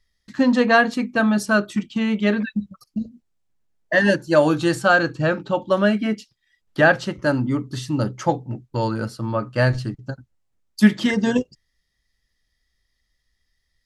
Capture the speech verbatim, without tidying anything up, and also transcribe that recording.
Çıkınca gerçekten mesela Türkiye'ye geri dönüyorsun. Evet ya, o cesaret hem toplamaya geç. Gerçekten yurt dışında çok mutlu oluyorsun bak, gerçekten. Türkiye'ye dönüp